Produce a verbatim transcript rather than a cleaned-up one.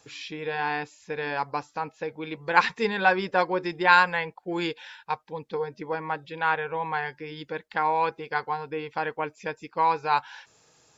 riuscire a essere abbastanza equilibrati nella vita quotidiana, in cui appunto, come ti puoi immaginare, Roma è ipercaotica, quando devi fare qualsiasi cosa